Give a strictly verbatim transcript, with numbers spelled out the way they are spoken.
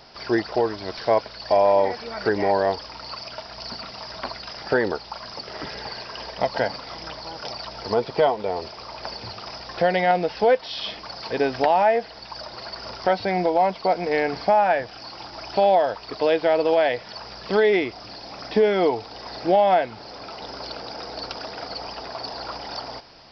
three quarters of a cup of Cremora creamer. Okay. Commence the countdown. Turning on the switch. It is live. Pressing the launch button in five, four, get the laser out of the way, three, two, one.